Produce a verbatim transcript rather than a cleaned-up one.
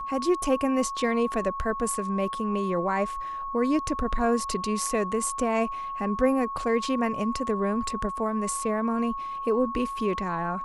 Had you taken this journey for the purpose of making me your wife, were you to propose to do so this day and bring a clergyman into the room to perform this ceremony, it would be futile.